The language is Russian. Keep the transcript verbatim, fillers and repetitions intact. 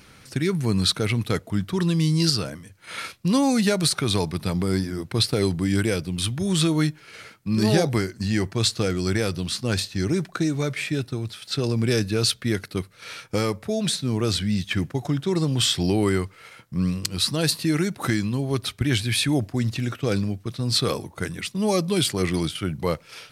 требованы, скажем так, культурными низами. Ну, я бы сказал бы, там, поставил бы ее рядом с Бузовой, ну, я бы ее поставил рядом с Настей Рыбкой вообще-то, вот в целом ряде аспектов. По умственному развитию, по культурному слою. С Настей Рыбкой, ну вот прежде всего по интеллектуальному потенциалу, конечно. Ну, одной сложилась судьба